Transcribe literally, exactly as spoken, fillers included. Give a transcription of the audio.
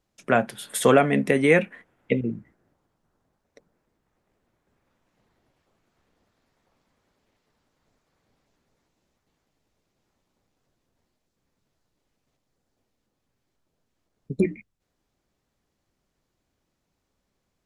platos. Solamente ayer, eh,